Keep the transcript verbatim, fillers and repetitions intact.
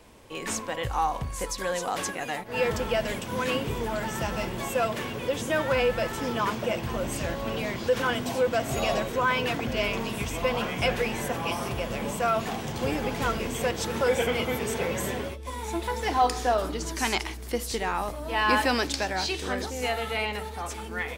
but it all fits really well together. We are together twenty-four seven, so there's no way but to not get closer. When you're living on a tour bus together, flying every day, I mean, you're spending every second together. So we have become such close-knit sisters. Sometimes it helps though, just to kind of fist it out. Yeah. You feel much better afterwards. She punched me the other day and it felt great.